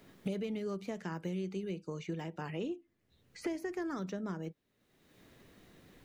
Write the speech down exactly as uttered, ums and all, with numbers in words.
လွယ်ပင်တွေကိုဖြတ်ကာဘယ်ရီသီးတွေကိုယူလိုက်ပါတယ်ဆယ်စက္ကန့်လောက်အတွင်းမှာပဲ